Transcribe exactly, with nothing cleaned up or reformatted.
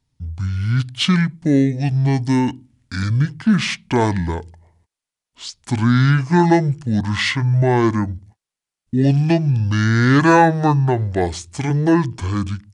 ബീച്ചിൽ പോകുന്നത് എനിക്കിഷ്ടല്ല. സ്ത്രീകളും പുരുഷന്മാരും ഒന്നും നേരാവണ്ണം വസ്ത്രങ്ങൾ ധരിക്കും